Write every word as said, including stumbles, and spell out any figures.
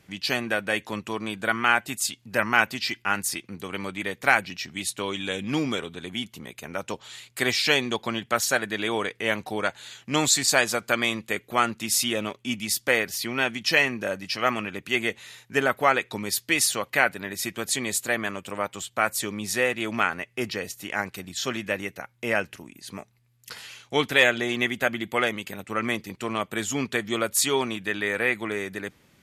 Vicenda dai contorni drammatici, drammatici, anzi dovremmo dire tragici, visto il numero delle vittime che è andato crescendo con il passare delle ore e ancora non si sa esattamente quanti siano i dispersi. Una vicenda, dicevamo, nelle pieghe della quale, come spesso accade nelle situazioni estreme, hanno trovato spazio miserie umane e gesti anche di solidarietà e altruismo. Oltre alle inevitabili polemiche, naturalmente, intorno a presunte violazioni delle regole delle